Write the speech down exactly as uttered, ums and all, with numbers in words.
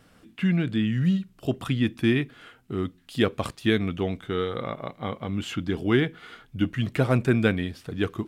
C'est une des huit propriétés euh, qui appartiennent donc euh, à, à, à M. Derouet depuis une quarantaine d'années. C'est-à-dire que